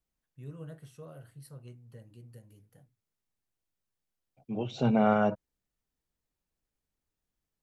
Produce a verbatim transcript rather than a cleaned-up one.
بيقولوا هناك الشقق رخيصة جدا جدا جدا. بص انا